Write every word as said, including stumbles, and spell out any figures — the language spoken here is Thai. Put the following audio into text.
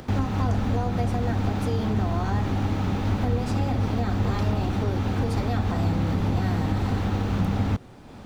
เราเราไปสมัครก็จริงแต่ว่ามันไม่ใช่อย่างที่อยากได้ไงคือคือฉันอยากไปอันนี้อ่ะ